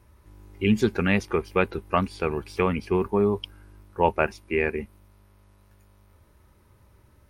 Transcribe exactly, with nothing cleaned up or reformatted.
Ilmselt on eeskujuks võetud Prantsuse revolutsiooni suurkuju Robespierre'i.